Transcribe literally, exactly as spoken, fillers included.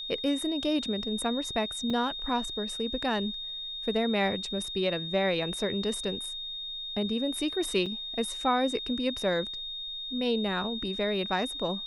It is an engagement in some respects not prosperously begun, for their marriage must be at a very uncertain distance, and even secrecy, as far as it can be observed, may now be very advisable.